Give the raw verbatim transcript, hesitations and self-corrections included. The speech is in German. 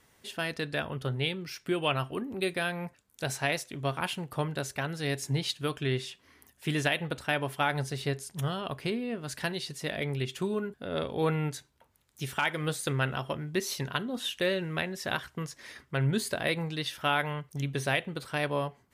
Die Reichweite der Unternehmen spürbar nach unten gegangen. Das heißt, überraschend kommt das Ganze jetzt nicht wirklich. Viele Seitenbetreiber fragen sich jetzt, na, okay, was kann ich jetzt hier eigentlich tun? Und die Frage müsste man auch ein bisschen anders stellen, meines Erachtens. Man müsste eigentlich fragen, liebe Seitenbetreiber,